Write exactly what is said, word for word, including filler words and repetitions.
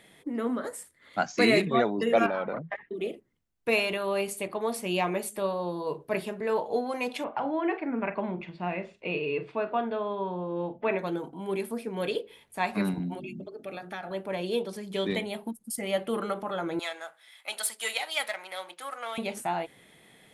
no más. Ah, Pero sí, voy a igual lo iba buscar, la a verdad. cubrir. Pero, este, ¿cómo se llama esto? Por ejemplo, hubo un hecho, hubo uno que me marcó mucho, ¿sabes? Eh, fue cuando, bueno, cuando murió Fujimori, ¿sabes? Que fu- murió Mm, como que por la tarde, por ahí. Entonces yo sí. tenía justo ese día turno por la mañana. Entonces yo ya había terminado mi turno, ya estaba.